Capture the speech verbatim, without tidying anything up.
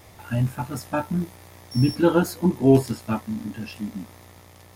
Einfaches Wappen, Mittleres und Großes Wappen unterschieden.